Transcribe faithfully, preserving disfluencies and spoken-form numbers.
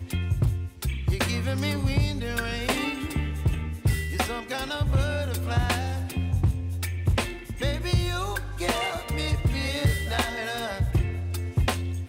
You're giving me wind and rain. You're some kind of butterfly. Baby, you give me midnight.